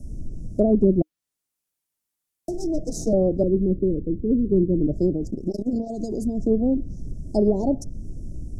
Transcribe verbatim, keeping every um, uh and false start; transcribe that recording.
But I did like I think with the show that was my favorite. Like, Jersey Girls is one of my favorites, but maybe a lot of that was my favorite. A lot of